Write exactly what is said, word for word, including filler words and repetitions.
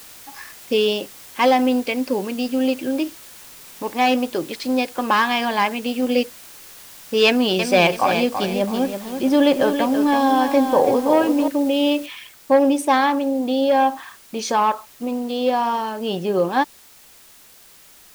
Thì hay là mình tranh thủ mình đi du lịch luôn đi. Một ngày mình tổ chức sinh nhật, còn ba ngày còn lại mình đi du lịch. Thì em nghĩ em sẽ có nhiều kỷ niệm hơn. Đi du lịch ở trong uh, thành phố thôi, mình không đi không đi xa, mình đi uh, resort, mình đi uh, nghỉ dưỡng á.